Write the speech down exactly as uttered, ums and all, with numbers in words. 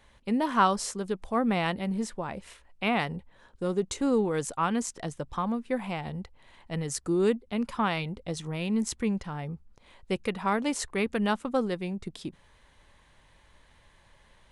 In the house lived a poor man and his wife, and, though the two were as honest as the palm of your hand, and as good and kind as rain in springtime, they could hardly scrape enough of a living to keep